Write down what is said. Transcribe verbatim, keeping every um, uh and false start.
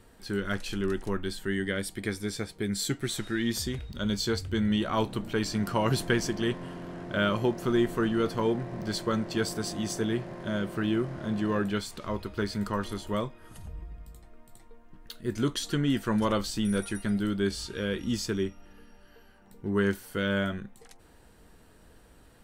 to actually record this for you guys, because this has been super super easy and it's just been me auto placing cars basically. Uh, hopefully for you at home this went just as easily uh, for you and you are just auto placing cars as well. It looks to me from what I've seen that you can do this uh, easily with um,